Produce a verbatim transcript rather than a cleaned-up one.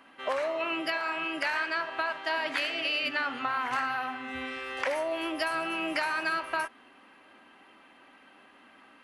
Om Gam Ganapataye Namaha. Om Gam Ganapataye